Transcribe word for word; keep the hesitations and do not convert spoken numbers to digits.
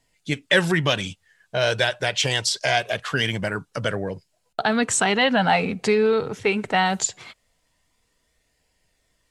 give everybody uh, that that chance at at creating a better a better world. I'm excited, and I do think that